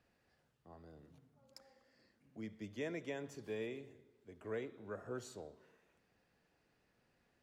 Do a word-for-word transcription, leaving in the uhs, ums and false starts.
Amen. We begin again today the great rehearsal.